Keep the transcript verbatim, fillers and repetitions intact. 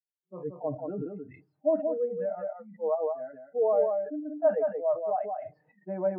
responsibilities. Fortunately, there are people out there who are sympathetic to our plight. They